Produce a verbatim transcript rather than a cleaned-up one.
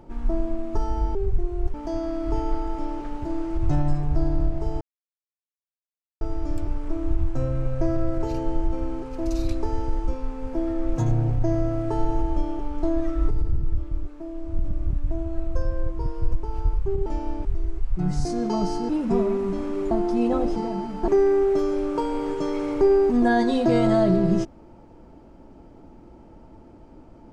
何気ない